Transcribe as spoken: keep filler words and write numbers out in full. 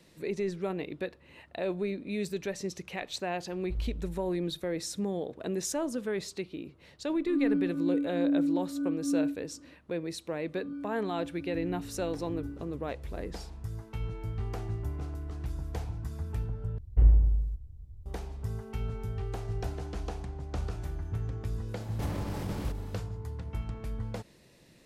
It is runny, but uh, we use the dressings to catch that, and we keep the volumes very small. And the cells are very sticky, so we do get a bit of, lo- uh, of loss from the surface when we spray, but by and large we get enough cells on the, on the right place.